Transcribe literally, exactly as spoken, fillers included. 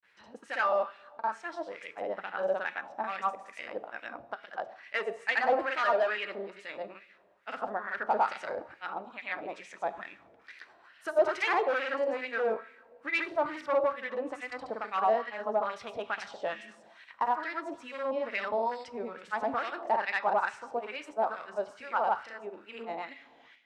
So uh, especially straightforward about the defense, I don't know if it's but it's, I know we're not really using a former processor um, here at Matrix equipment. So to take what it is going to read from his program students and talk about it, as well as take questions. Afterwards, he will be available to sign products at Equest Place. That was two left as you even in.